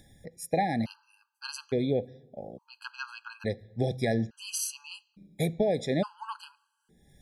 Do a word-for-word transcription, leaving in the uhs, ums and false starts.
strane. Per esempio io ho mi è capitato di prendere voti altissimi e poi ce n'è uno che